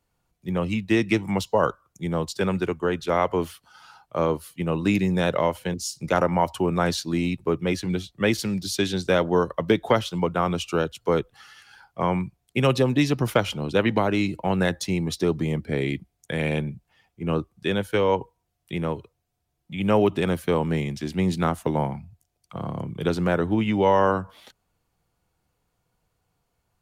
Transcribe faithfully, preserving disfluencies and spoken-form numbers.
you know, he did give him a spark. You know, Stidham did a great job of, of you know, leading that offense and got him off to a nice lead, but made some made some decisions that were a bit questionable down the stretch. But, um, you know, Jim, these are professionals. Everybody on that team is still being paid. And, you know, the N F L, you know, you know what the N F L means. It means not for long. Um, it doesn't matter who you are.